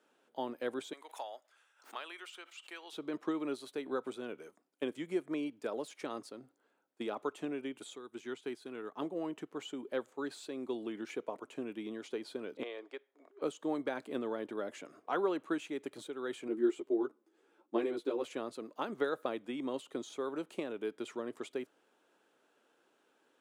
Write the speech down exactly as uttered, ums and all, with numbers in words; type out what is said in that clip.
on every single call. My leadership skills have been proven as a state representative. And if you give me, Dallas Johnson, the opportunity to serve as your state senator, I'm going to pursue every single leadership opportunity in your state senate and get us going back in the right direction. I really appreciate the consideration of your support. My name is Dallas Johnson. I'm verified the most conservative candidate that's running for state